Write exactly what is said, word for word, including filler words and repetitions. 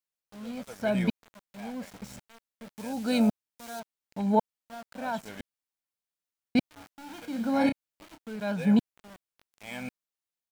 Собираю с кругой мира вот краски. Говорит размер